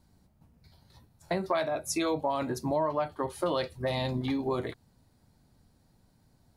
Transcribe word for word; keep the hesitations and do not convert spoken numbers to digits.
Explains why that C O bond is more electrophilic than you would.